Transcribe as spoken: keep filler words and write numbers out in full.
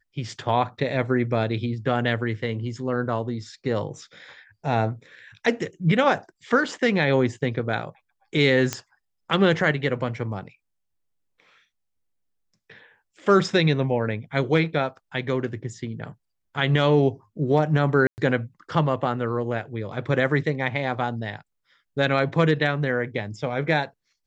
He's talked to everybody. He's done everything. He's learned all these skills. Um, I, you know what? First thing I always think about is I'm going to try to get a bunch of money. First thing in the morning, I wake up, I go to the casino. I know what number is going to come up on the roulette wheel. I put everything I have on that. Then I put it down there again. So I've got